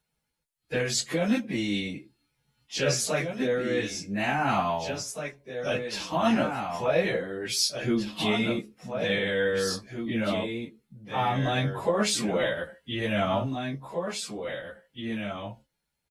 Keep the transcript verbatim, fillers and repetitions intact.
there's going to be, just there's like there is now, just like there a is ton now, of players who gate their, who you know, gate their online courseware, you know, online courseware, you know.